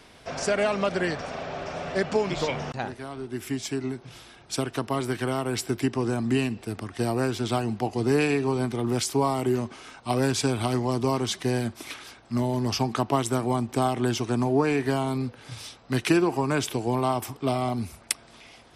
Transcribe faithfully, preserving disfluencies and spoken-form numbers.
Se Real Madrid e punto. Es difícil ser capaz de crear este tipo de ambiente, porque a veces hay un poco de ego dentro del vestuario, a veces hay jugadores que no, no son capaces de aguantarle eso que no juegan. Me quedo con esto, con la, la,